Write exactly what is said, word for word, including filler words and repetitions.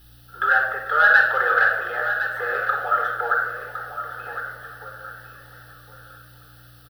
Durante toda la coreografía se ve como los bordes